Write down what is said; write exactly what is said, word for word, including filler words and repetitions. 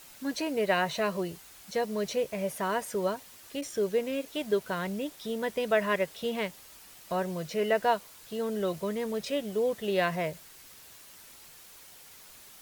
मुझे निराशा हुई जब मुझे एहसास हुआ कि सूवेनिर की दुकान ने कीमतें बढ़ा रखी हैं और मुझे लगा कि उन लोगों ने मुझे लूट लिया है।